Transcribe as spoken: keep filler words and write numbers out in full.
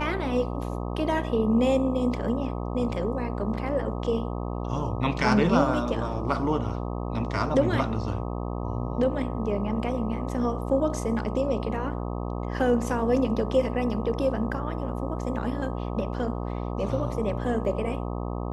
cá này, cái đó thì nên nên thử nha, nên thử qua cũng khá là ok. Oh, ngâm cá Còn đấy là, là lặn luôn hả? Ngâm cá là Đúng mình rồi. lặn được rồi. Đúng rồi, giờ ngâm cá giờ ngâm sao thôi. Phú Quốc sẽ nổi tiếng về cái đó hơn so với những chỗ kia. Thật ra những chỗ kia vẫn có nhưng mà Phú Quốc sẽ nổi hơn, đẹp hơn. Biển Phú Quốc sẽ đẹp hơn về cái đấy.